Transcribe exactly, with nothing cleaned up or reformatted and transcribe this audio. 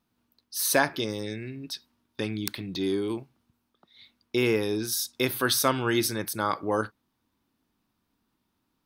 Second thing you can do is, if for some reason it's not working,